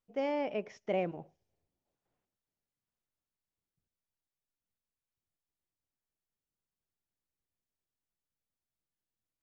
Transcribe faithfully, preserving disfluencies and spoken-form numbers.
Este extremo.